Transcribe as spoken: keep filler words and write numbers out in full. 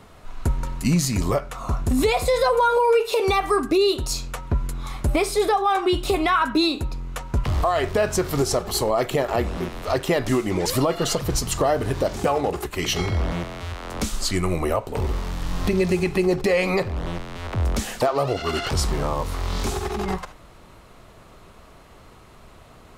Easy. Let. This is the one where we can never beat. This is the one we cannot beat. All right, that's it for this episode. I can't, I, I can't do it anymore. If you like our stuff, hit subscribe and hit that bell notification so you know when we upload. Ding a ding a ding a ding. That level really pissed me off. Yeah.